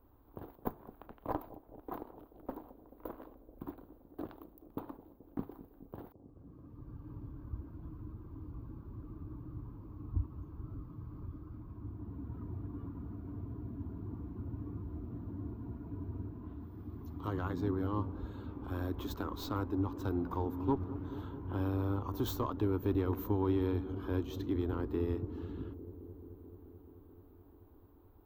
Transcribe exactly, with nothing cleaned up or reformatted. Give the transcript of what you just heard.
Hi guys, here we are, uh, just outside the Knott End Golf Club. Uh, I just thought I'd do a video for you, uh, just to give you an idea